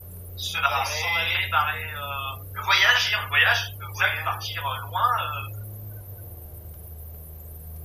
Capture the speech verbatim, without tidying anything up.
se barrer, s'en aller, barrer, euh, le voyage, le voyage, le voyage, partir loin. Euh,